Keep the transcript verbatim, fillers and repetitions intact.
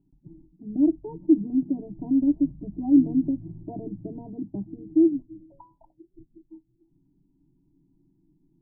Berta siguió interesándose especialmente por el tema del pacifismo.